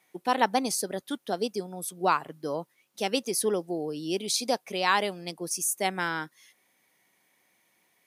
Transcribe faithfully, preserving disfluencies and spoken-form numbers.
parla bene e soprattutto avete uno sguardo che avete solo voi e riuscite a creare un ecosistema